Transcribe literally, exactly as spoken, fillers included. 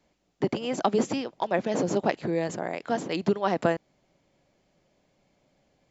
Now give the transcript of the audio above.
the thing is, obviously all my friends also quite curious, alright, cause like you don't know what happen